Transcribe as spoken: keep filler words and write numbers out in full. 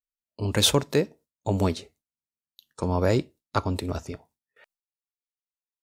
un resorte o muelle, como veis a continuación.